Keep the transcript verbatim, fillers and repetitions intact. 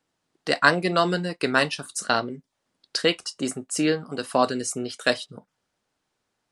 Der angenommene Gemeinschaftsrahmen trägt diesen Zielen und Erfordernissen nicht Rechnung.